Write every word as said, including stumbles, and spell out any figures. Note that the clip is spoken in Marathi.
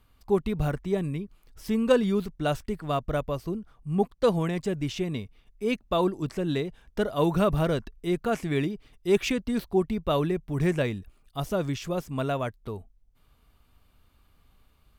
कोटी भारतीयांनी सिंगल यूज प्लास्टिक वापरापासून मुक्त होण्याच्या दिशेने एक पाऊल उचलले तर अवघा भारत एकाच वेळी एकशे तीस कोटी पावले पुढे जाईल, असा विश्वास मला वाटतो.